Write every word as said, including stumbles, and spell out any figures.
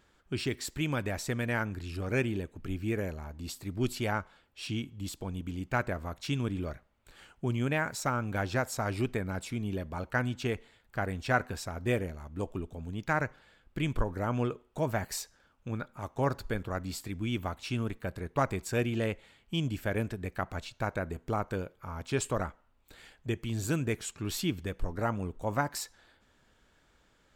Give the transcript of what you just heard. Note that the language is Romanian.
Își exprimă de asemenea îngrijorările cu privire la distribuția și disponibilitatea vaccinurilor. Uniunea s-a angajat să ajute națiunile balcanice care încearcă să adere la blocul comunitar prin programul COVAX, un acord pentru a distribui vaccinuri către toate țările, indiferent de capacitatea de plată a acestora. Depinzând exclusiv de programul COVAX,